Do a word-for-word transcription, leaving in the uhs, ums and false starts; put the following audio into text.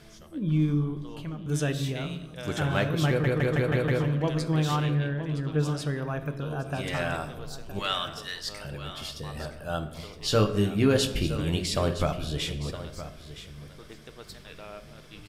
you came up with this idea. Which uh, microscope? Mic- mic- mic- mic- mic- mic- what was going on in your in your business or your life at, the, at that yeah. time? Yeah, well, it's, it's kind of interesting. Um, so the U S P, unique selling proposition, which